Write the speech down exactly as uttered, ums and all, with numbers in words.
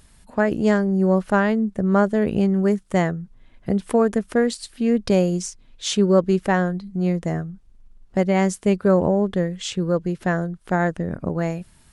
quite young, you will find the mother in with them, and for the first few days she will be found near them. But as they grow older, she will be found farther away.